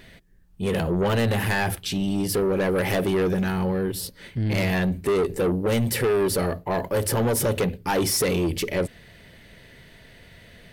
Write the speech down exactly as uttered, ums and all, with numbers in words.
you know, one and a half G's or whatever heavier than ours. Mm. And the, the winters are, are, it's almost like an ice age. Every,